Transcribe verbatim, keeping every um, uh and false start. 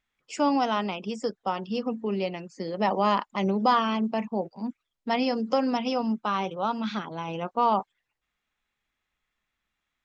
ช่วงเวลาไหนที่สุดตอนที่คุณปูนเรียนหนังสือแบบว่าอนุบาลประถมมัธยมต้นมัธยมปลายหรือว่ามหาลัยแล้วก็